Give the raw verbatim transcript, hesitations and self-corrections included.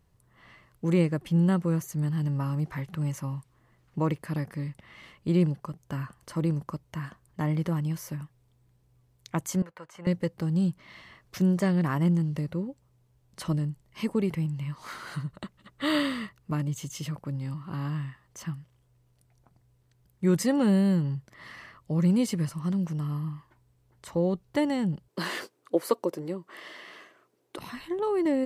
우리 애가 빛나 보였으면 하는 마음이 발동해서 머리카락을 이리 묶었다 저리 묶었다 난리도 아니었어요. 아침부터 진을 뺐더니 분장을 안 했는데도 저는 해골이 돼 있네요. 많이 지치셨군요. 아, 참. 요즘은 어린이집에서 하는구나. 저 때는 없었거든요. 할로윈을